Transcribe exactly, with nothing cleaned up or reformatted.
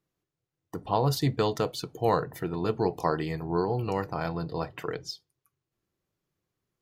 The policy built up support for the Liberal Party in rural North Island electorates.